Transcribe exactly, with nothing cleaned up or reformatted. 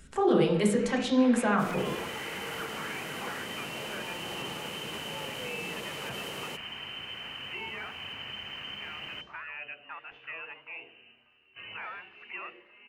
Following is a touching example.